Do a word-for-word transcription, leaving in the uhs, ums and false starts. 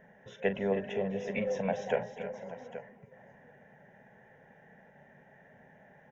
schedule changes each semester.